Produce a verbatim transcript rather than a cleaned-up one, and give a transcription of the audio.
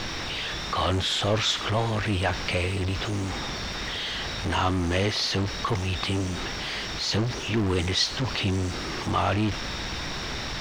consors gloria celitum, nam me seu comitim, seu iuvenes ducim marit